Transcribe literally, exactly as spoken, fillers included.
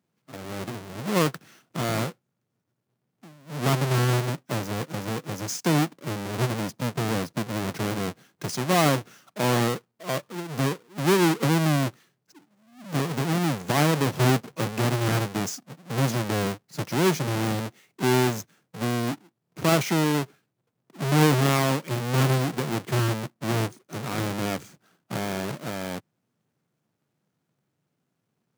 uh, work, uh, Lebanon as a, as a as a state and the Lebanese people as people who are trying to, to survive are, are the really only the, the only viable hope of getting out of this miserable situation we're in is the pressure, know-how, and money that would come with an I M F uh, uh,